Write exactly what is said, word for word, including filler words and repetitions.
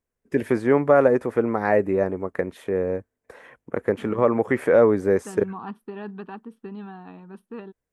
التلفزيون بقى لقيته فيلم عادي يعني، ما كانش ما كانش اللي هو المخيف قوي زي السينما. المؤثرات بتاعت السينما بس